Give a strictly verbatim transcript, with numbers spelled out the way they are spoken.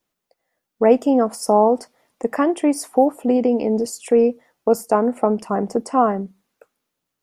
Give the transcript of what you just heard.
Raking of salt, the country's fourth leading industry, was done from time to time.